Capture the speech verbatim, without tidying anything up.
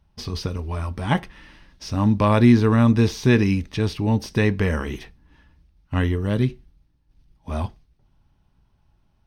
also said a while back, some bodies around this city just won't stay buried. Are you ready? Well,